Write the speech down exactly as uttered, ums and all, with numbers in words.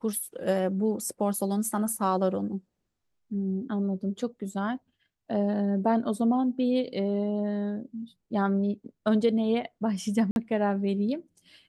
kurs e, bu spor salonu sana sağlar onu. Hmm, anladım. Çok güzel. Ee, ben o zaman bir e, yani önce neye başlayacağıma karar vereyim.